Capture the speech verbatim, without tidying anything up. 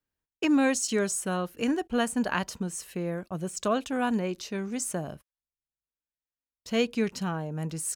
Immerse yourself in the pleasant atmosphere of the Stoltera Nature Reserve. Take your time and discover